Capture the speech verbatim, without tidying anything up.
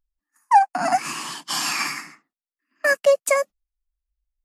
負けちゃった。